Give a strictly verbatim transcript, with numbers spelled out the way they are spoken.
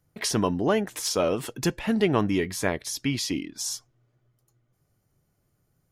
maximum lengths of depending on the exact species.